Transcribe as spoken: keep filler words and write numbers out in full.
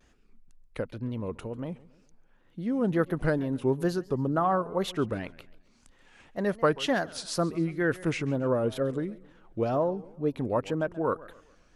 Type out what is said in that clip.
Captain Nemo told me. You and your companions will visit the Manar Oyster Bank. And if by chance some eager fisherman arrives early, well, we can watch him at work.